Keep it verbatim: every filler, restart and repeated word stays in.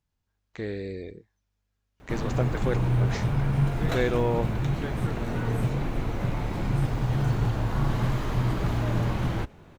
que, que es bastante fuerte, ¿vale? Pero